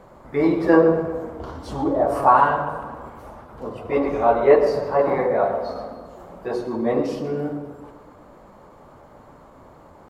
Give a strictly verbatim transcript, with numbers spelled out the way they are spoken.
beten, zu erfahren. Und ich bete gerade jetzt, Heiliger Geist, dass du Menschen